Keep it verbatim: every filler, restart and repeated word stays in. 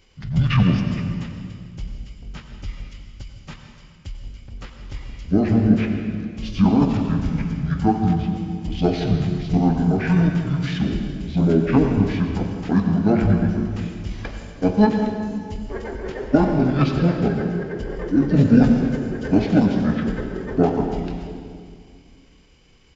Важно вот что. Стирать видео никак нельзя. Засунем в стиральную машину и все. Замолчал навсегда. Поэтому даже не думайте. А так, Бэтмен есть Бэтмен. Он крутой. До скорой встречи. Пока.